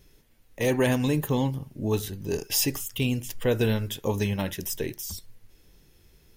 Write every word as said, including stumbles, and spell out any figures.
Abraham Lincoln was the sixteenth President of the United States.